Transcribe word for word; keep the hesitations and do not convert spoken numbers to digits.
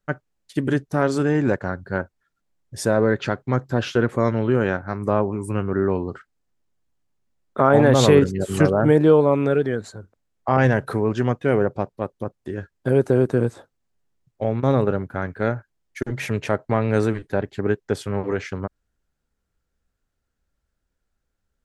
Bak, kibrit tarzı değil de kanka. Mesela böyle çakmak taşları falan oluyor ya, hem daha uzun ömürlü olur. Aynen Ondan şey alırım yanına ben. sürtmeli olanları diyorsun sen. Aynen, kıvılcım atıyor böyle pat pat pat diye. Evet evet evet. Ondan alırım kanka. Çünkü şimdi çakmağın gazı biter. Kibrit de sonra uğraşılmaz.